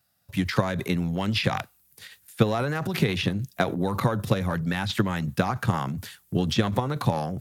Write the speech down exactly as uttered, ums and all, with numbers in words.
your tribe in one shot. Fill out an application at work hard play hard mastermind dot com. We'll jump on a call